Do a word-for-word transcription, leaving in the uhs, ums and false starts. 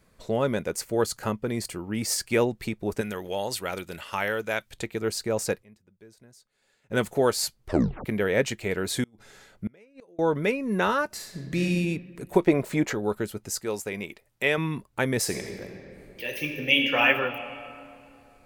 deployment that's forced companies to reskill people within their walls rather than hire that particular skill set into the business. And of course, secondary educators who may or may not be equipping future workers with the skills they need. Am I missing anything? I think the main driver